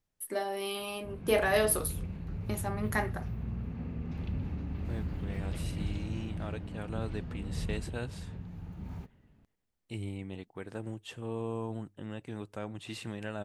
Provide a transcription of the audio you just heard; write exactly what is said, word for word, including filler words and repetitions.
Es la de Tierra de Osos. Esa me encanta. Pues, pues, así, ahora que hablas de princesas, eh, me recuerda mucho un- una que me gustaba muchísimo, era la